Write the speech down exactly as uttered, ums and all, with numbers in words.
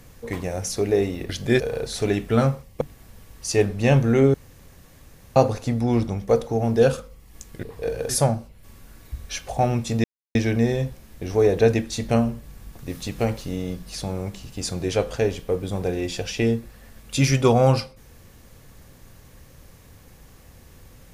qu'il y a un soleil, euh, soleil plein, ciel bien bleu, arbre qui bouge, donc pas de courant d'air. Euh, sans, je prends mon petit déjeuner, je vois il y a déjà des petits pains, des petits pains qui, qui, sont, qui, qui sont déjà prêts, j'ai pas besoin d'aller les chercher. Petit jus d'orange.